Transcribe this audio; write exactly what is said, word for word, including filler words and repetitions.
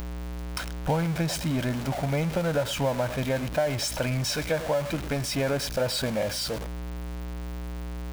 Può investire il documento nella sua materialità estrinseca quanto il pensiero espresso in esso.